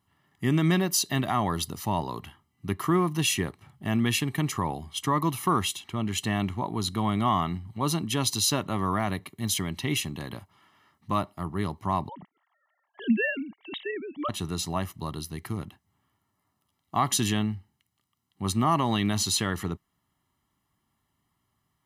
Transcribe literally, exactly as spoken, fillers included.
In the minutes and hours that followed, the crew of the ship and Mission Control struggled first to understand what was going on wasn't just a set of erratic instrumentation data, but a real problem. And then to save as much of this lifeblood as they could. Oxygen was not only necessary for the